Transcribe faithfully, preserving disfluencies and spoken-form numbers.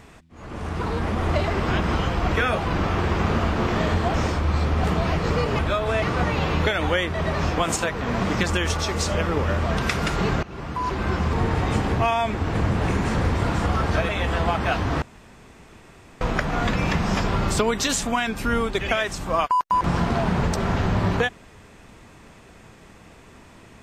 Go. Go away. I'm gonna wait one second because there's chicks everywhere. Um. Hey, and then walk up. So we just went through the kites. Uh,